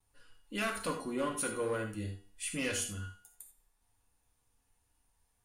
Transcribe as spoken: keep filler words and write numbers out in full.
Jak to kujące gołębie. Śmieszne.